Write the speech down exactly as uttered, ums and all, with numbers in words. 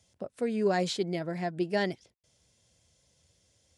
But for you I should never have begun it.